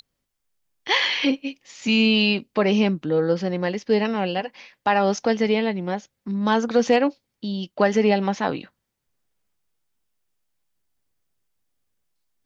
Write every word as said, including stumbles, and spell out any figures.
Si, por ejemplo, los animales pudieran hablar, para vos, ¿cuál sería el animal más grosero y cuál sería el más sabio?